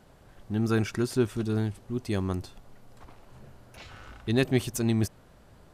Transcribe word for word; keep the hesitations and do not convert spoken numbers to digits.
Nimm seinen Schlüssel für den Blutdiamant. Erinnert mich jetzt an die Mission.